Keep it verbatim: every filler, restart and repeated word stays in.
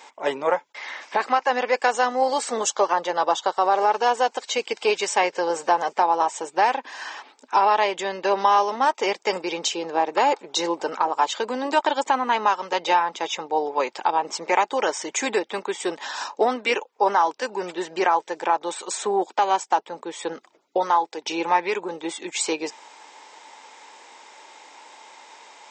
Айнура. Рахмат, Амирбек Азам уулу. Сунуш кылган жана башка кабарларды Азаттык чекиткейчи сайтыбыздан таба аласыздар. Аба ырайы жөнүндө маалымат: эртең биринчи январда жылдын алгачкы күнүндө Кыргызстандын аймагында жаан-чачын болбойт. Абанын температурасы чүйдө түнкүсүн он бир он алты, күндүз бир алты градус суук, Таласта түнкүсүн он алты жыйырма бир, күндүз үч сегиз